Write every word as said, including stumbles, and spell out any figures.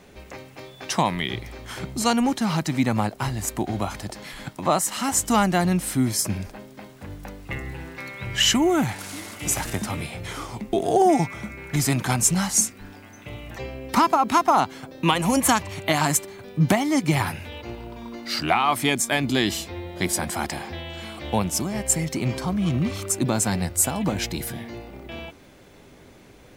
Tommy, seine Mutter hatte wieder mal alles beobachtet. Was hast du an deinen Füßen? Schuhe, sagte Tommy. Oh, die sind ganz nass. Papa, Papa, mein Hund sagt, er heißt Bellegern. Schlaf jetzt endlich, rief sein Vater. Und so erzählte ihm Tommy nichts über seine Zauberstiefel.